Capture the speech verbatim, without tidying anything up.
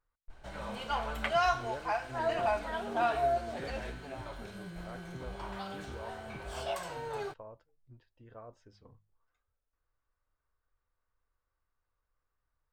네가 먼저 뭐 가는 반대로 가는 거다. Fahrt in die Radsaison.